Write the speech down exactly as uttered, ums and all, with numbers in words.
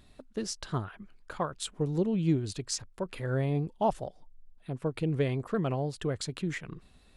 At this time, carts were little used except for carrying offal and for conveying criminals to execution.